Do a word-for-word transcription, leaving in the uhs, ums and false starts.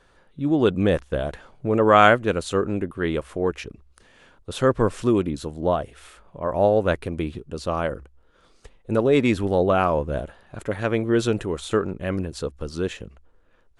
You will admit that, when arrived at a certain degree of fortune, the superfluities of life are all that can be desired, and the ladies will allow that, after having risen to a certain eminence of position,